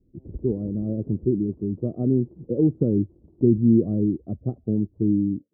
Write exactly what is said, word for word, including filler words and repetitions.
Sure, I know, I completely agree. But I mean, it also gave you a, a platform to